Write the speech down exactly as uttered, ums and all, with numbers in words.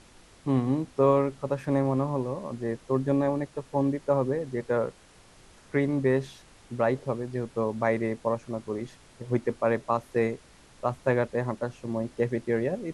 হুম, তোর কথা শুনে মনে হলো যে তোর জন্য এমন একটা ফোন দিতে হবে যেটা স্ক্রিন বেশ ব্রাইট হবে, যেহেতু বাইরে পড়াশোনা করিস। হইতে পারে বাসে, রাস্তাঘাটে হাঁটার সময়, ক্যাফেটেরিয়া